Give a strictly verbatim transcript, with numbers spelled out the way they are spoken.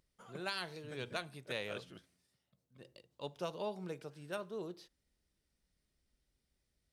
Lagere, dank je Theo. De, op dat ogenblik dat hij dat doet...